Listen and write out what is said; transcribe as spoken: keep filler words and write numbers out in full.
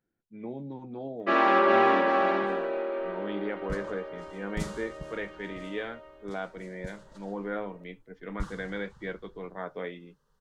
No, no, no. No iría por eso. Definitivamente preferiría la primera, no volver a dormir. Prefiero mantenerme despierto todo el rato ahí